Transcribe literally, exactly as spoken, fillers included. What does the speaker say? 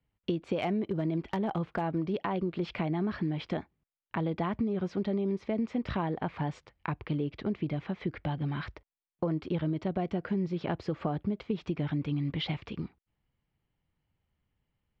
E C M übernimmt alle Aufgaben, die eigentlich keiner machen möchte. Alle Daten Ihres Unternehmens werden zentral erfasst, abgelegt und wieder verfügbar gemacht. Und Ihre Mitarbeiter können sich ab sofort mit wichtigeren Dingen beschäftigen.